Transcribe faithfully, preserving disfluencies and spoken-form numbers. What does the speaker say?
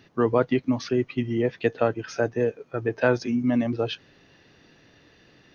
ربات یک نسخه پی دی اف که تاریخ‌زده و به طرز ایمن امضا شده